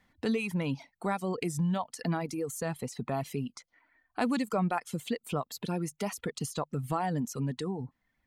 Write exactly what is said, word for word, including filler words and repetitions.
Believe me, gravel is not an ideal surface for bare feet. I would have gone back for flip-flops, but I was desperate to stop the violence on the door.